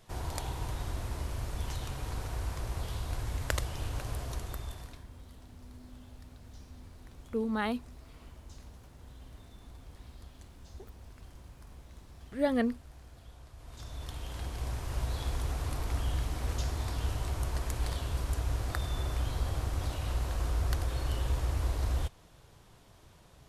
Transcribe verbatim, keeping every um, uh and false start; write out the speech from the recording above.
รู้ไหมเรื่องนั้น